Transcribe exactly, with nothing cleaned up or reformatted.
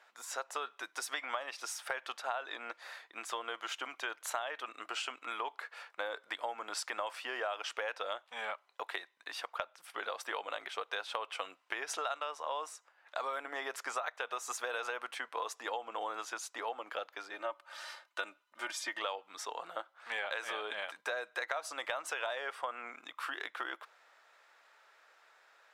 Das hat so, deswegen meine ich, das fällt total in, in so eine bestimmte Zeit und einen bestimmten Look. Ne, The Omen ist genau vier Jahre später. Ja. Okay, ich habe gerade Bilder aus The Omen angeschaut. Der schaut schon ein bisschen anders aus. Aber wenn du mir jetzt gesagt hättest, das wäre derselbe Typ aus The Omen, ohne dass ich jetzt The Omen gerade gesehen habe, dann würde ich es dir glauben, so, ne? Ja, also, ja, ja. da, da gab es so eine ganze Reihe von... Cre- Cre-